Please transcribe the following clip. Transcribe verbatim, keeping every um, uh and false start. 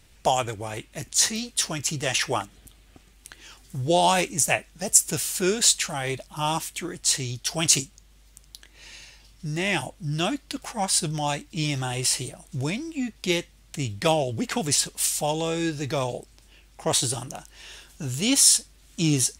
by the way, a T twenty dash one. Why is that? That's the first trade after a T twenty. Now note the cross of my E M As here. When you get the gold, we call this follow the gold, crosses under, this is